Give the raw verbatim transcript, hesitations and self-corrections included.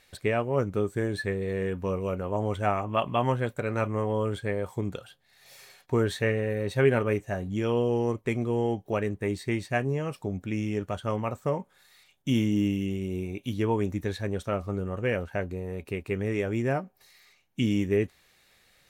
que hago, entonces, eh, pues bueno, vamos a, va- vamos a estrenarnos eh, juntos. Pues eh, Xavi Narbaiza, yo tengo cuarenta y seis años, cumplí el pasado marzo y, y llevo veintitrés años trabajando en Orbea, o sea que, que, que media vida. Y de